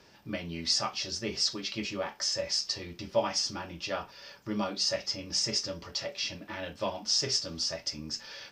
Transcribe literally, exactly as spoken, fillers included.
menu such as this, which gives you access to device manager, remote settings, system protection and advanced system settings.